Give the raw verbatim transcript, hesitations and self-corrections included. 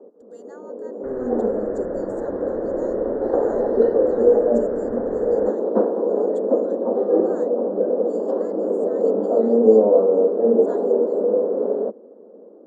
ᱵᱮᱱᱟᱣ ᱟᱠᱟᱱ ᱱᱚᱣᱟ ᱪᱚᱞᱚᱛ ᱪᱤᱛᱟᱹᱨ ᱥᱟᱯᱲᱟᱣ ᱞᱮᱫᱟᱭ ᱟᱨ ᱜᱟᱭᱟᱱ ᱪᱤᱛᱟᱹᱨ ᱚᱞ ᱞᱮᱫᱟᱭ ᱢᱚᱱᱳᱡᱽ ᱠᱩᱢᱟᱨ ᱟᱨ ᱜᱮ ᱟᱨᱮ ᱥᱟᱭ ᱮᱭᱟᱭ ᱜᱮᱞ ᱯᱩᱱ ᱥᱟᱹᱦᱤᱛ ᱨᱮ